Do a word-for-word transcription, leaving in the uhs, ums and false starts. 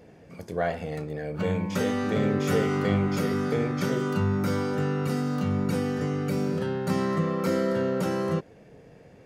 with the right hand, you know, boom, shake, boom, shake, boom, shake, boom, shake.